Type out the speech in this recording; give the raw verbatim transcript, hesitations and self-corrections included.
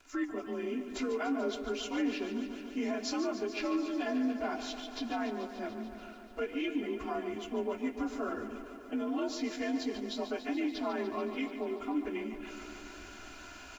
Frequently, through Emma's persuasion, he had some of the chosen and the best to dine with him, but evening parties were what he preferred, and unless he fancied himself at any time unequal company,